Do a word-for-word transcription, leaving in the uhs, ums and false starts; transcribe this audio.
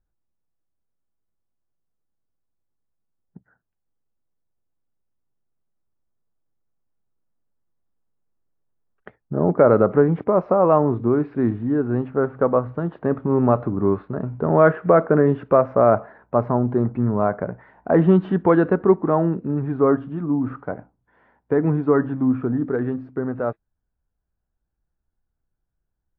Não, cara, dá pra gente passar lá uns dois, três dias, a gente vai ficar bastante tempo no Mato Grosso, né? Então eu acho bacana a gente passar, passar um tempinho lá, cara. A gente pode até procurar um, um resort de luxo, cara. Pega um resort de luxo ali pra gente experimentar.